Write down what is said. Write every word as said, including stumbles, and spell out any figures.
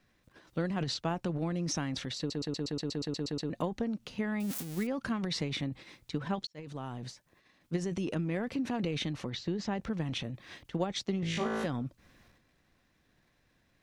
Learn how to spot the warning signs for suicide. An open, caring, real conversation to help save lives. Visit the American Foundation for Suicide Prevention to watch the new short film